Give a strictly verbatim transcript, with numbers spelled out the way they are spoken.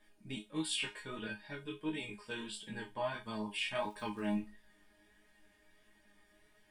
The Ostracoda have the body enclosed in a bivalve shell covering.